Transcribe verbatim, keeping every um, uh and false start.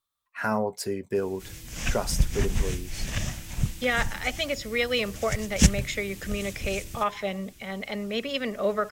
how to build trust with employees? Yeah, I think it's really important that you make sure you communicate often and, and maybe even over